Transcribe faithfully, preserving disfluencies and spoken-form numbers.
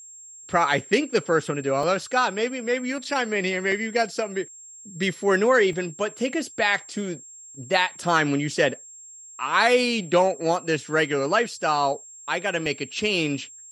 pro- I think the first one to do. Although Scott, maybe maybe you'll chime in here. Maybe you got something be- before Nora even. But take us back to that time when you said, I don't want this regular lifestyle. I got to make a change.